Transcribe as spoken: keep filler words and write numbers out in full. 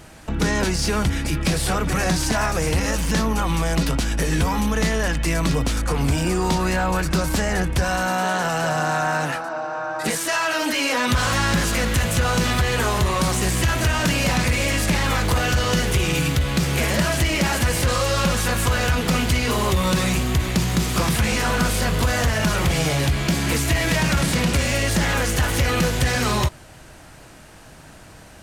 Previsión y qué sorpresa, merece un aumento. El hombre del tiempo conmigo hubiera vuelto a acertar. Y es solo un día más que te echo de menos. Es otro día gris que me acuerdo de ti. Que los días de sol se fueron contigo hoy. Con frío no se puede dormir. Que este invierno sin ti se me está haciendo eterno.